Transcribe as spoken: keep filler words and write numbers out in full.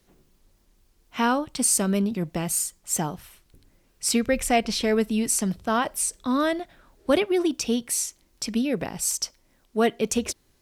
How to summon your best self. Super excited to share with you some thoughts on what it really takes to be your best, what it takes